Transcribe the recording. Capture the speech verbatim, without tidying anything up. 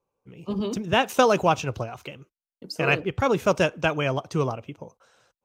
me. Mm-hmm. To me, that felt like watching a playoff game. Absolutely. And I, it probably felt that, that way a lot to a lot of people.